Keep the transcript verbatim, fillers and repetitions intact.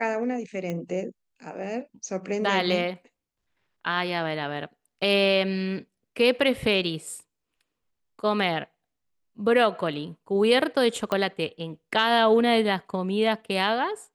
cada una diferente. A ver, sorpréndeme. Dale. Ay, a ver, a ver. Em, ¿qué preferís? ¿Comer brócoli cubierto de chocolate en cada una de las comidas que hagas?